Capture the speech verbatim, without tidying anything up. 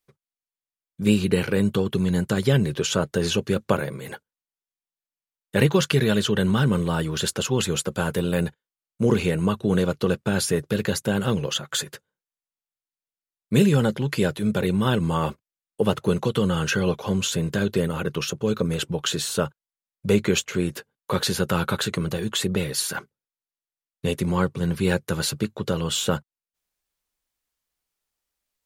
Viihde, rentoutuminen tai jännitys saattaisi sopia paremmin. Ja rikoskirjallisuuden maailmanlaajuisesta suosiosta päätellen murhien makuun eivät ole päässeet pelkästään anglosaksit. Miljoonat lukijat ympäri maailmaa ovat kuin kotonaan Sherlock Holmesin täyteen ahdetussa poikamiesboksissa Baker Street kaksisataakaksikymmentäyksi B:ssä. Neiti Marplen viehättävässä pikkutalossa